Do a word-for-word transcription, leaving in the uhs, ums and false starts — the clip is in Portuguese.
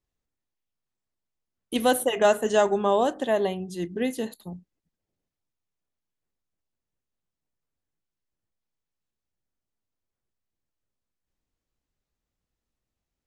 E você gosta de alguma outra além de Bridgerton?